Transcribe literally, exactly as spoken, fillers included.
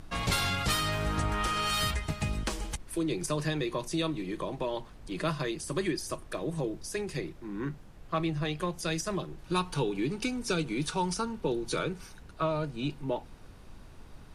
歡迎收聽美國之音粵語廣播，而家係十一月十九號星期五。下面係國際新聞。立陶宛經濟與創新部長阿爾莫